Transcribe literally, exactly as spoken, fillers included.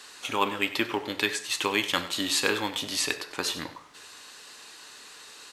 qu'il aurait mérité pour le contexte historique un petit seize ou un petit dix-sept, facilement.